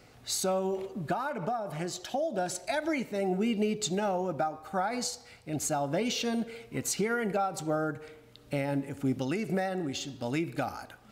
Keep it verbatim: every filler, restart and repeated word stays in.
So God above has told us everything we need to know about Christ and salvation. It's here in God's Word, and if we believe men, we should believe God.